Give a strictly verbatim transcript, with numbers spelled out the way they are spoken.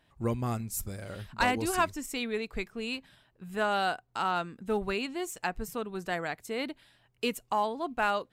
romance there. I we'll do see. have to say really quickly, the um the way this episode was directed, it's all about